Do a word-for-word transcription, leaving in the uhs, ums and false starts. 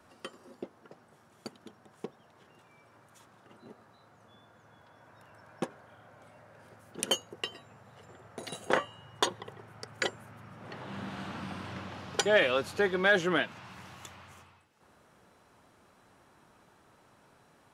Okay, let's take a measurement.